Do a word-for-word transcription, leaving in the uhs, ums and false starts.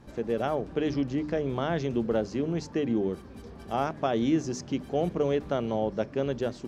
federal prejudica a imagem do Brasil no exterior. Há países que compram etanol da cana-de-açúcar